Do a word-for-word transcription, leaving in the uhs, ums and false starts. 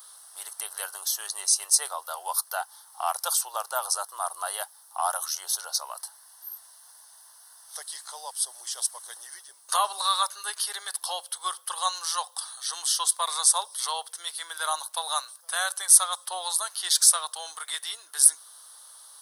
Биліктегілердің сөзіне сенсек, алдағы уақытта артық суларда ағызатын арнайы арық жүйесі жасалады. Таких коллапсов мы сейчас пока не видим. Дабыл қағатындай керемет қауіпті көріп тұрғанымыз жоқ. Жұмыс жоспары жасалып, жауапты мекемелер анықталған. Таңертең сағат тоғыздан кешкі сағат он бірге дейін біздің